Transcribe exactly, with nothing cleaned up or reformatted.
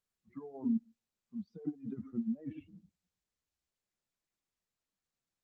drawn from so many different nations.